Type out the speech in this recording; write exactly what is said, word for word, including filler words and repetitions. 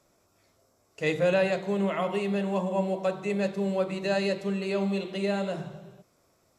كيف لا يكون عظيما وهو مقدمة وبداية ليوم القيامة؟